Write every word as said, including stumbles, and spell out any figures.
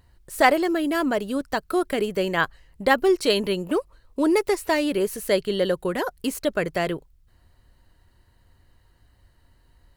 సరళమైన మరియు తక్కువ ఖరీదైన డబుల్ చైన్రింగ్ను ఉన్నత స్థాయి రేసు సైకిళ్లలో కూడా ఇష్టపడతారు.